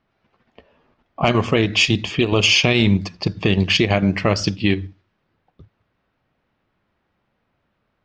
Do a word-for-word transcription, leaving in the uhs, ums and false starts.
I'm afraid she'd feel ashamed to think she hadn't trusted you.